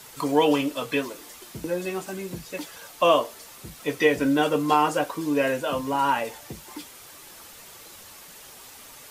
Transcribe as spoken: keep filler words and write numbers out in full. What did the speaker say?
growing ability. Is there anything else I need to say? Oh, if there's another Mazaku that is alive,